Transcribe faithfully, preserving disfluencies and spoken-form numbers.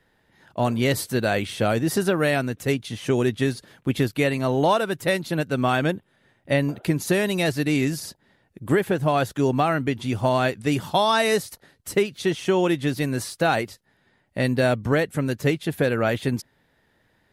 on yesterday's show. This is around the teacher shortages, which is getting a lot of attention at the moment. And concerning as it is, Griffith High School, Murrumbidgee High, the highest teacher shortages in the state. And uh, Brett from the Teacher Federation